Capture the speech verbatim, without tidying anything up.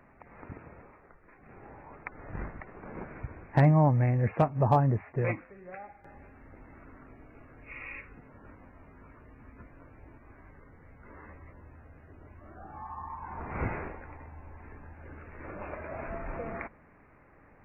Hang on, man. There's something behind us still. See that?